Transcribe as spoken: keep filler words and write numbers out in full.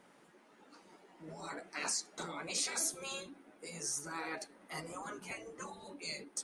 What astonishes me is that anyone can do it.